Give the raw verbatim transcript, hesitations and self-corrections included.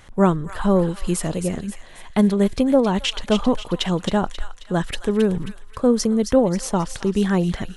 "Rum Cove," he said again, and lifting the latch to the hook which held it up, left the room, closing the door softly behind him.